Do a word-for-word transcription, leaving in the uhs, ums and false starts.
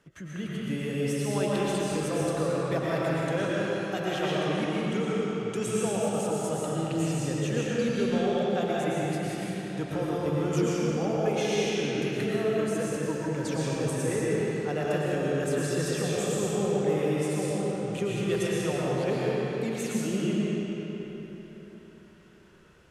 public des sons et qui se présente comme permaculteur a déjà recueilli de deux cent soixante-cinq mille signatures. Il demande à l'exécutif de prendre des mesures pour empêcher le déclin de cette population menacée. À la tête de l'association Sauvons les Sons Biodiversité en danger, il souligne